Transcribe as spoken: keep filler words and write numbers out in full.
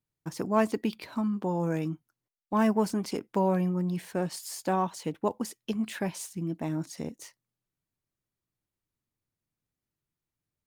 I said, "Why has it become boring? Why wasn't it boring when you first started? What was interesting about it?"